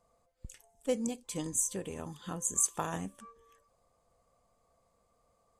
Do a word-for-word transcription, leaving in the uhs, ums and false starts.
The Nicktoons studio houses five